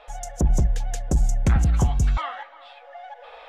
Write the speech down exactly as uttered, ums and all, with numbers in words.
That's called courage.